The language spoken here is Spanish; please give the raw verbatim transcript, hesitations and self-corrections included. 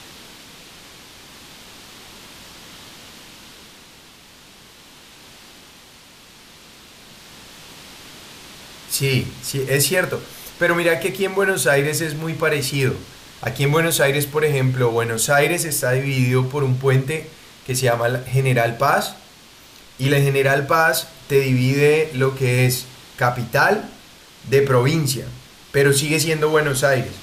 Sí, sí, es cierto. Pero mira que aquí en Buenos Aires es muy parecido. Aquí en Buenos Aires, por ejemplo, Buenos Aires está dividido por un puente que se llama la General Paz. Y la General Paz te divide lo que es capital de provincia. Pero sigue siendo Buenos Aires.